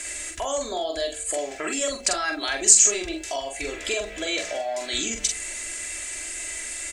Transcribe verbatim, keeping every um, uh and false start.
All know that for real-time live streaming of your gameplay on YouTube.